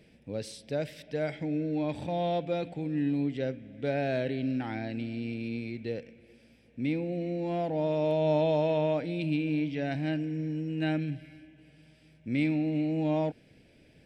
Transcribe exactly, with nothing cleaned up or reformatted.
واستفتحوا وخاب كل جبار عنيد من ورائه جهنم من ورائه